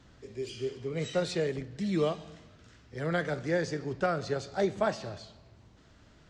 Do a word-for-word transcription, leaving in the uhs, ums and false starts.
de, de, de una instancia delictiva, en una cantidad de circunstancias, hay fallas.